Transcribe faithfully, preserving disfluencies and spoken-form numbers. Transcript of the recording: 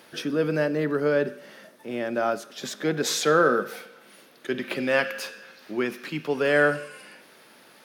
who live in that neighborhood, and uh, it's just good to serve, good to connect with people there.